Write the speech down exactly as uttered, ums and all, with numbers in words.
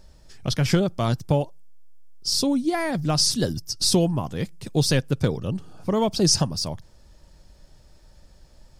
Jag ska köpa ett par så jävla slut sommardäck och sätta på den. För det var precis samma sak.